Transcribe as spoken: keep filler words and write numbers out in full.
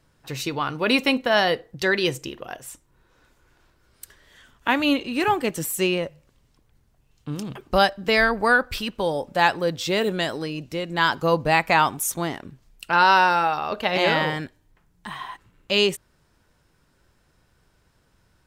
after she won. What do you think the dirtiest deed was? I mean, you don't get to see it. Mm. But there were people that legitimately did not go back out and swim. Oh, okay. And Ace